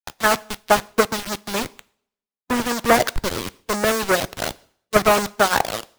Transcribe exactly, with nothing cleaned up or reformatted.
how to start giving his meat. Even Blackpool, the mill worker, was on trial